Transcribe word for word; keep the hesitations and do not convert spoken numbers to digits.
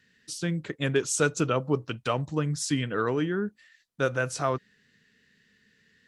and it sets it up with the dumpling scene earlier, that that's how